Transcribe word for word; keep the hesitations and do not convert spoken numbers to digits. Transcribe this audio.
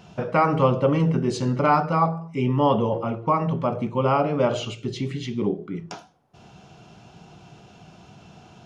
pertanto altamente decentrata e in modo alquanto particolare verso specifici gruppi.